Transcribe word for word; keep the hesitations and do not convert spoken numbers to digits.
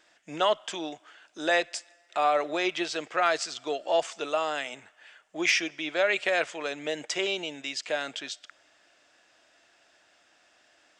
not to let our wages and prices go off the line. We should be very careful in maintaining these countries